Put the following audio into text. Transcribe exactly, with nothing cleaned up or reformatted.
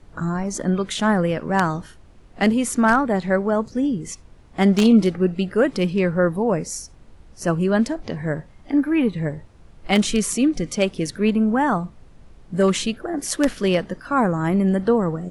eyes and looked shyly at Ralph, and he smiled at her well pleased, and deemed it would be good to hear her voice. So he went up to her and greeted her, and she seemed to take his greeting well, though she glanced swiftly at the carline in the doorway.